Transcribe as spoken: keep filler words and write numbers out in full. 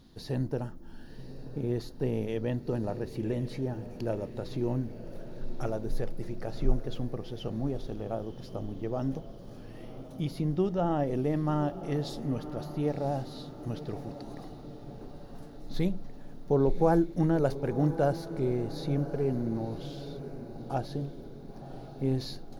Centra este evento en la resiliencia y la adaptación a la desertificación, que es un proceso muy acelerado que estamos llevando. Y sin duda el lema es nuestras tierras, nuestro futuro. ¿Sí? Por lo cual una de las preguntas que siempre nos hacen es